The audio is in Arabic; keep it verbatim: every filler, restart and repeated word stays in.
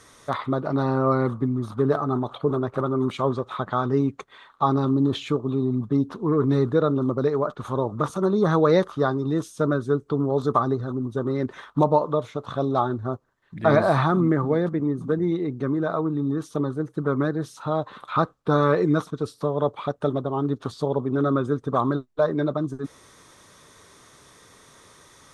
احمد، انا بالنسبه لي انا مطحون. انا كمان انا مش عاوز اضحك عليك. انا من الشغل للبيت نادرا لما بلاقي وقت فراغ، بس انا ليا هوايات يعني لسه ما زلت مواظب عليها من زمان، ما بقدرش اتخلى عنها. أ- دي بس. اهم هوايه بالنسبه لي الجميله قوي اللي لسه ما زلت بمارسها، حتى الناس بتستغرب، حتى المدام عندي بتستغرب ان انا ما زلت بعملها، ان انا بنزل